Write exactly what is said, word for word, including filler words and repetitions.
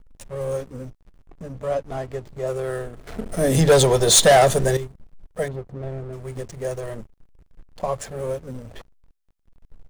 through it, and, and Brett and I get together. Uh, he does it with his staff, and then he brings it to me, and then we get together and talk through it. And